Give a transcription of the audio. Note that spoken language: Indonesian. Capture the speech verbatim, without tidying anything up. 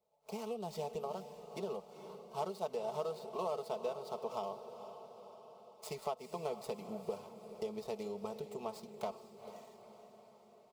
Kayak lo nasihatin orang, gini loh, harus ada, harus lo harus sadar satu hal. Sifat itu nggak bisa diubah, yang bisa diubah tuh cuma sikap.